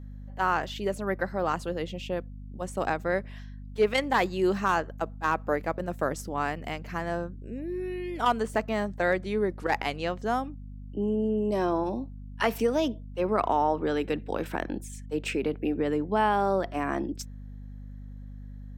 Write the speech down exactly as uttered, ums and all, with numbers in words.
that she doesn't regret her last relationship whatsoever. Given that you had a bad breakup in the first one and kind of mm, on the second and third, do you regret any of them? No. I feel like they were all really good boyfriends. They treated me really well, and